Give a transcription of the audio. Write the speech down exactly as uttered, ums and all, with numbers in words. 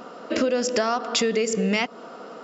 put a stop to this method.